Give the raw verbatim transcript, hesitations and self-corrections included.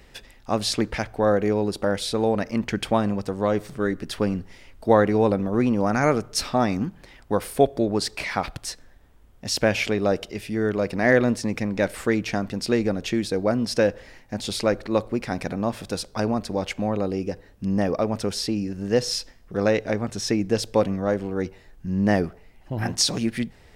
Obviously, Pep Guardiola's Barcelona intertwining with the rivalry between Guardiola and Mourinho, and at a time where football was capped, especially like if you're like in Ireland and you can get free Champions League on a Tuesday, Wednesday, it's just like, look, we can't get enough of this. I want to watch more La Liga now. I want to see this relate. I want to see this budding rivalry now. Mm-hmm. And so you,